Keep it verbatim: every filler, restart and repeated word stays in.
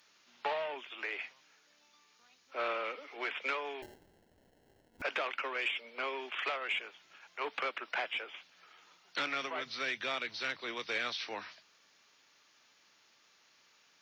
baldly, uh, with no adulteration, no flourishes, no purple patches. In other words, they got exactly what they asked for.